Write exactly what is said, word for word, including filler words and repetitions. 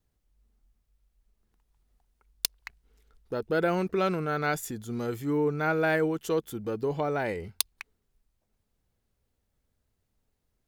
Kpekpeɖeŋu kple nunana si dumeviwo na lae wotsɔ tu gbedoxɔ lae.